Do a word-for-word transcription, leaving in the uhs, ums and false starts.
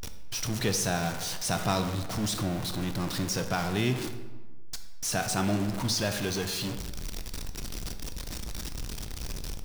je trouve que ça, ça parle beaucoup ce qu'on, ce qu'on est en train de se parler. Ça, ça montre beaucoup sur la philosophie.